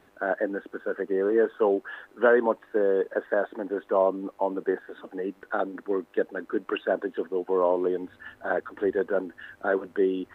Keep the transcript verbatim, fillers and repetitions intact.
uh, in the specific area. So very much the assessment is done on the basis of need, and we're getting a good percentage of the overall lanes uh, completed. And I would be